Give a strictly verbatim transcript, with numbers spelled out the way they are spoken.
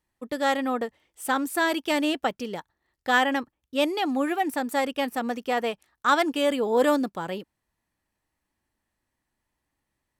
കൂട്ടുകാരനോട് സംസാരിക്കാനേ പറ്റില്ല, കാരണം എന്നെ മുഴുവൻ സംസാരിക്കാൻ സമ്മതിക്കാതെ അവൻ കേറി ഓരോന്ന് പറയും.